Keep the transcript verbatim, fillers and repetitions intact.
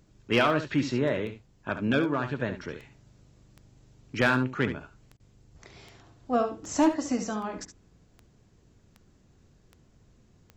The R S P C A have no right of entry. Jan Creamer. Well, circuses are